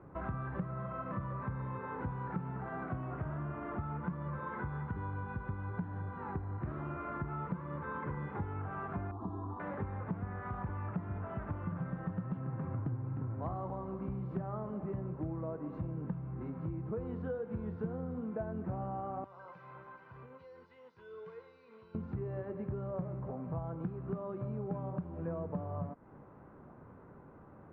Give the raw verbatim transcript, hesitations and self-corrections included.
的心以及褪色的圣诞卡，年轻时为你写的歌，恐怕你早已忘了吧。